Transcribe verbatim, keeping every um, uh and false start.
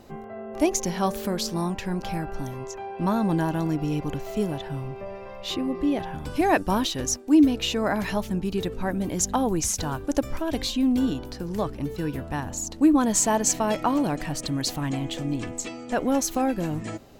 Thanks to Health First long-term care plans, Mom will not only be able to feel at home, she will be at home. Here at Bausch's, we make sure our health and beauty department is always stocked with the products you need to look and feel your best. We want to satisfy all our customers' financial needs. At Wells Fargo,